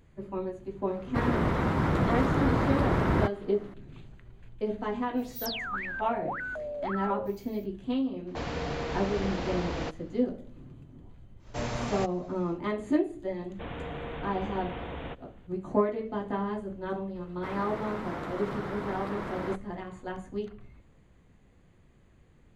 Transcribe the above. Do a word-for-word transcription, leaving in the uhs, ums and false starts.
performance before in Canada. And I just want to share that because if, if I hadn't stuck to my heart and that opportunity came, I wouldn't have been able to do it. So, um, and since then, I have recorded batahas not only on my album, but other people's albums. I just got asked last week